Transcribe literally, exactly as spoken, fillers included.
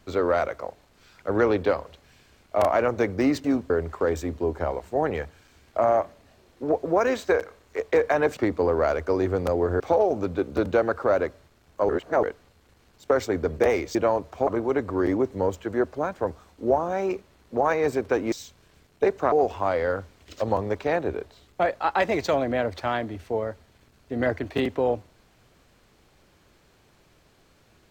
as a radical. I really don't. Uh, I don't think these people are in crazy blue California. Uh, wh what is the... And if people are radical, even though we're here, poll the, the Democratic voters, especially the base, you don't probably would agree with most of your platform. Why, why is it that you... They probably will hire among the candidates? I, I think it's only a matter of time before the American people